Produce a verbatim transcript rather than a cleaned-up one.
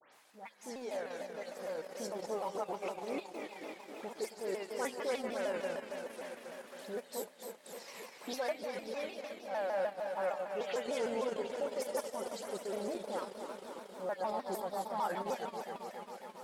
Merci euh, d'être nombreux encore aujourd'hui pour ce cinquième leçon. Puis j'aurais dédié, euh, alors j'ai choisi le mot de contestation épistémologique, on va prendre les enfants à lire.